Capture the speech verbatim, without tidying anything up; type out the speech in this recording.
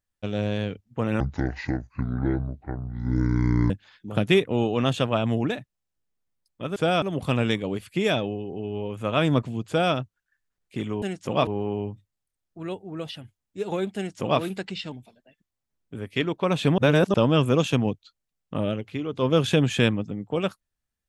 אבל בוא נראה. אתה עכשיו כאילו לנו כאן זה... מבחינתי, עונה שעברה היה מעולה. מה זה? הוא לא מוכן לליגה, הוא הפקיע, הוא זרם עם הקבוצה, כאילו, צורף. הוא לא שם. רואים את הניצור, רואים את הקישור. זה כאילו כל השמות, אתה אומר זה לא שמות. אבל כאילו אתה עובר שם שם, אז הם כל